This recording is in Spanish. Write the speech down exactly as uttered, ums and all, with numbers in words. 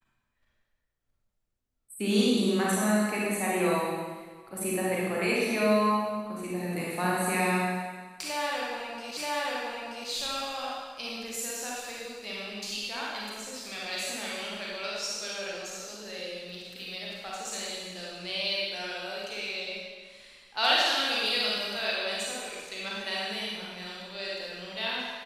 Sí, y más o menos, ¿qué te salió? Cositas del colegio, cositas de tu infancia.